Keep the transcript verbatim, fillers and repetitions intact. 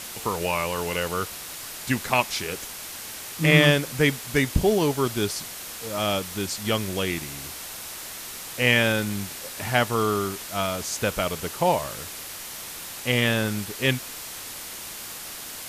for a while or whatever, do cop shit, mm-hmm. and they they pull over this uh, this young lady and have her uh, step out of the car, and and